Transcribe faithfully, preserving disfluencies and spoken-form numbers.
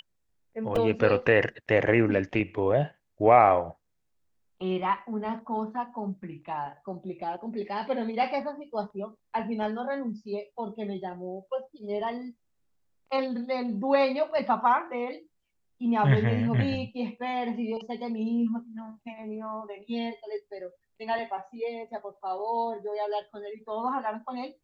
Oye, pero Entonces, ter- terrible el tipo, ¿eh? Wow. era una cosa complicada, complicada, complicada, pero mira que esa situación, al final no renuncié porque me llamó, pues, quien era el, el, el dueño, el papá de él, y me habló y me dijo, Vicky, espera, si yo sé que mi hijo tiene un genio de miércoles, pero téngale paciencia, por favor, yo voy a hablar con él, y todos hablaron con él,